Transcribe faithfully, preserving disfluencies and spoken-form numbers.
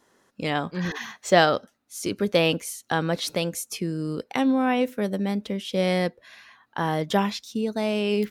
you know. Mm-hmm. So super thanks. Uh, much thanks to Emroy for the mentorship. Uh, Josh Keeley